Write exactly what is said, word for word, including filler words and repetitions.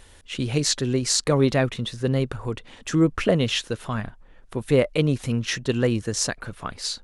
She hastily scurried out into the neighbourhood to replenish the fire, for fear anything should delay the sacrifice.